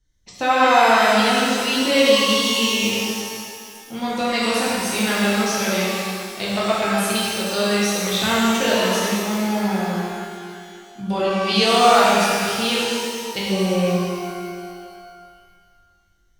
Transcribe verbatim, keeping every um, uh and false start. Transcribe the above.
Estaba mirando Twitter y vi un montón de cosas que siguen hablando sobre el Papa Francisco, todo eso. Me llama mucho la atención cómo volvió a resurgir eh,